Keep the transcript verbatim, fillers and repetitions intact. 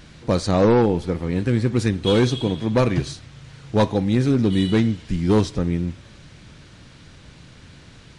pasado, Oscar Fabián, también se presentó eso con otros barrios, o a comienzos del dos mil veintidós también.